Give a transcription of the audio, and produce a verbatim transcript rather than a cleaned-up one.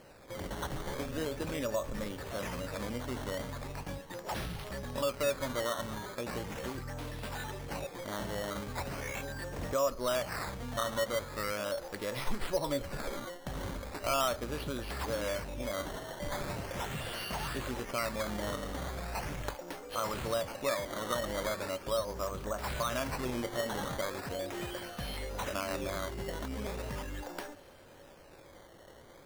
It did mean a lot to me, personally. I mean, this is uh, one of the first ones I got on PlayStation two. And, um, God bless my mother for, uh, for getting it for me. Ah, because this was, uh, you know, this was a time when, um, I was less, well, I was only eleven or twelve, I was less financially independent, shall we say, than I am now.